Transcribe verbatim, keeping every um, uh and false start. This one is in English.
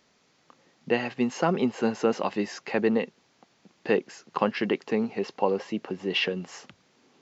there have been some instances of his cabinet picks contradicting his policy positions